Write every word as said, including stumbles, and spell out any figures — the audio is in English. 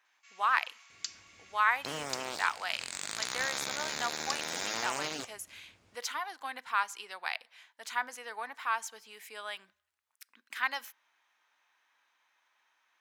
why? Why do you think that way? Like, there is literally no point to think that way, because the time is going to pass either way. The time is either going to pass with you feeling kind of